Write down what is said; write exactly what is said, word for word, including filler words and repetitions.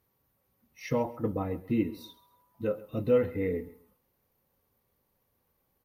Shocked by this, the other head.